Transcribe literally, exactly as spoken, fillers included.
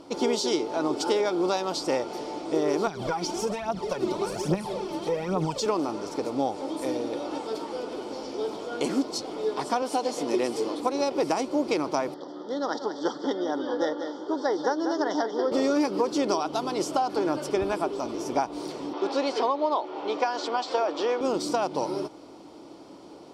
厳しいあの規定がございまして、えーまあ、画質であったりとかですね、えーまあ、もちろんなんですけども、えー、F 値、明るさですね、レンズのこれがやっぱり大口径のタイプというのが一つ条件にあるので、今回残念ながらひゃくごじゅう、よんひゃくごじゅうの頭にスターというのはつけれなかったんですが、写りそのものに関しましては十分スタート